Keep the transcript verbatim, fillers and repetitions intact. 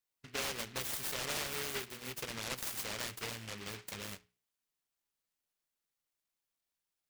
بالك بس سعرها ايه دنيتي؟ انا معرفش سعرها كام ولا ايه الكلام.